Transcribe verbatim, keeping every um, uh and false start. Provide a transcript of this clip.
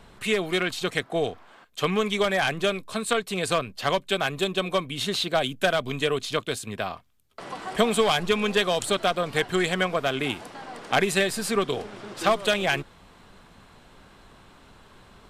피해 우려를 지적했고 전문기관의 안전 컨설팅에선 작업 전 안전점검 미실시가 잇따라 문제로 지적됐습니다. 평소 안전 문제가 없었다던 대표의 해명과 달리 아리셀 스스로도 사업장이 안